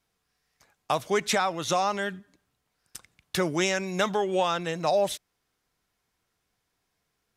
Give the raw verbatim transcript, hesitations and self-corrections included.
of which I was honored to win number one in all